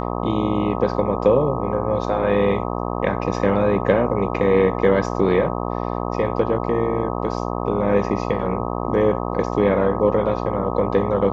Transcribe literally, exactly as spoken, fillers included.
Y pues como todo, uno no sabe a qué se va a dedicar ni qué, qué va a estudiar. Siento yo que pues la decisión de estudiar algo relacionado con tecnología